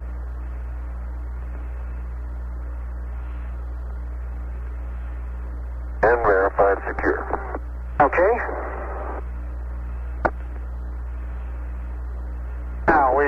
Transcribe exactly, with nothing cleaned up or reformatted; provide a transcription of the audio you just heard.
And verified secure. Okay.